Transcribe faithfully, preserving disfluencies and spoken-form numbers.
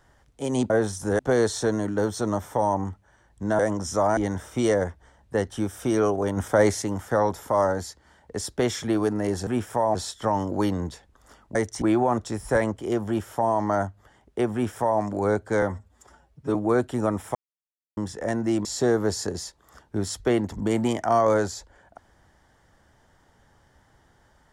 Any as the person who lives on a farm, no anxiety and fear that you feel when facing veld fires, especially when there's very far strong wind. We want to thank every farmer, every farm worker, the working on farms and the services who spent many hours